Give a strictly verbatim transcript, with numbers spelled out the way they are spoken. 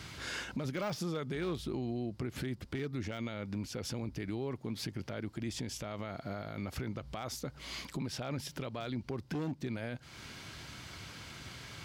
Mas graças a Deus, o prefeito Pedro, já na administração anterior, quando o secretário Christian estava ah, na frente da pasta, começaram esse trabalho importante, né?